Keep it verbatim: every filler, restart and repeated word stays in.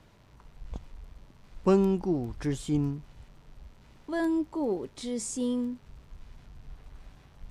温故知新。温故知新。